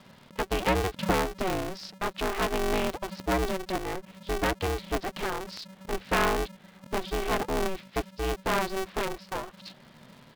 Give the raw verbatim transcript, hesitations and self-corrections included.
At the end of twelve days, after having made a splendid dinner, he reckoned his accounts and found that he had only fifty thousand francs left.